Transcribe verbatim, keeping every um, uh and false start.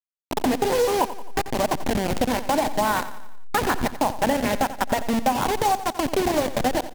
ไม่เป็นไรลูกถ้าถือว่าตกทะเลใช่ไหมก็แบบว่าถ้าหากแท็กสองก็ได้ไหมแบบแบบอินดอร์เอาดอร์ปกติเลยจะได้แบบ